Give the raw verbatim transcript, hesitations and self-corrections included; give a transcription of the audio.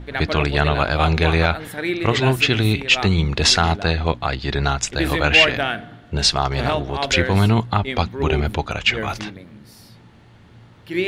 Kapitoly Janova evangelia rozloučili čtením desátého a jedenáctého verše. Dnes vám je na úvod připomenu a pak budeme pokračovat.